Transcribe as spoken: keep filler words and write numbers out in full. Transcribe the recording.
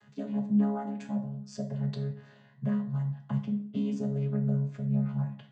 "You'll have no other trouble," said the hunter. "That one I can easily remove from your heart."